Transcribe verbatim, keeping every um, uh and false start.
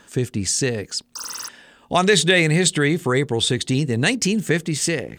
fifty-six. On this day in history, for April sixteenth, in nineteen fifty-six,